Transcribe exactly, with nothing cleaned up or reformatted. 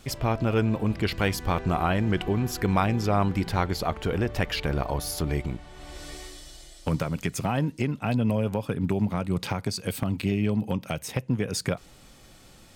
Gesprächspartnerinnen und Gesprächspartner ein, mit uns gemeinsam die tagesaktuelle Textstelle auszulegen. Und damit geht's rein in eine neue Woche im Domradio Tagesevangelium und als hätten wir es ge